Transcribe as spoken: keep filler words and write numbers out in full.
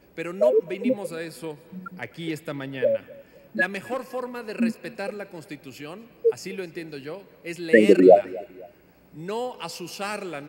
Pero no venimos a eso aquí esta mañana. La mejor forma de respetar la Constitución, así lo entiendo yo, es leerla, no azuzarla.